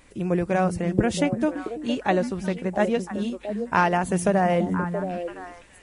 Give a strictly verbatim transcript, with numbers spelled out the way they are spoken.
involucrados en el proyecto y a los subsecretarios y a la asesora del